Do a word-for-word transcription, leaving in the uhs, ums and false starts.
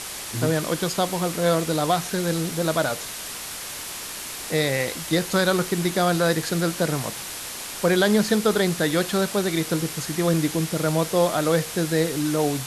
Ujú. Habían ocho sapos alrededor de la base del, del aparato. Eh, y estos eran los que indicaban la dirección del terremoto. Por el año ciento treinta y ocho después de Cristo, el dispositivo indicó un terremoto al oeste de Loudun.